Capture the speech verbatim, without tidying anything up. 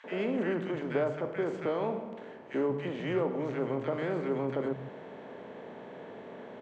Em virtude dessa pressão, eu pedi alguns levantamentos, levantamentos